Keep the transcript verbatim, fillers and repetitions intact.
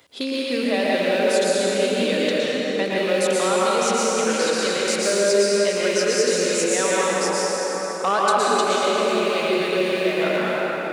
He who had the most immediate and the most obvious interest in exposing and resisting the scoundrels ought to obtain a good air.